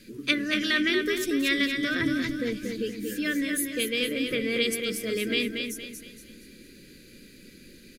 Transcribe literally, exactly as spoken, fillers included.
El reglamento señala todas las restricciones que deben tener estos elementos.